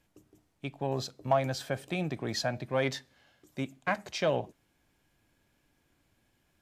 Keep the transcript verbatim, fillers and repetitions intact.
equals minus fifteen degrees centigrade, the actual